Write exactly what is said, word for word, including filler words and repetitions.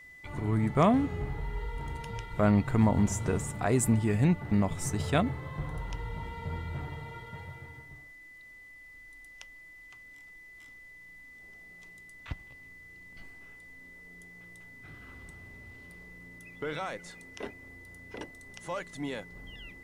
rüber. Dann können wir uns das Eisen hier hinten noch sichern. Bereit. Folgt mir.